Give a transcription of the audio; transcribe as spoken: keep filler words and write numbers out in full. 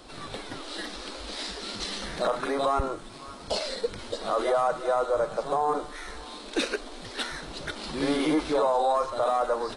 तकरीबन अवियात याद रखतौन भी की आवाज करा